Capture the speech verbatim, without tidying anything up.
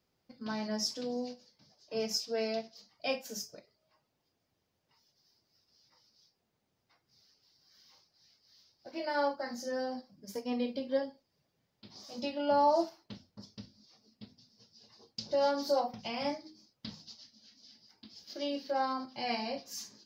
minus two a square x square. Okay, now consider the second integral. Integral of terms of n free from x